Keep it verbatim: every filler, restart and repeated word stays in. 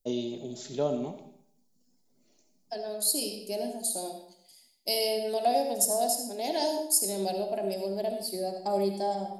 hay un filón, ¿no? Bueno, sí, tienes razón. Eh, no lo había pensado de esa manera, sin embargo, para mí volver a mi ciudad ahorita